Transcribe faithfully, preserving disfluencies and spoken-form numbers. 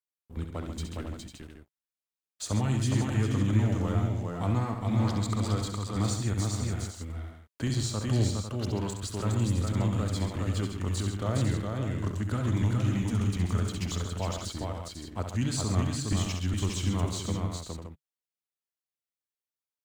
политики. политики. Сама идея при этом не новая, она, можно сказать, наследственная. Тезис о том, что распространение демократии приведет к процветанию, продвигали многие лидеры демократической партии. От Вильсона в тысяча девятьсот семнадцатом